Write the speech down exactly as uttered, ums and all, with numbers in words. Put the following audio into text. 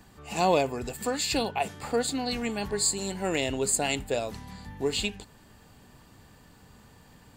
However, the first show I personally remember seeing her in was Seinfeld, where she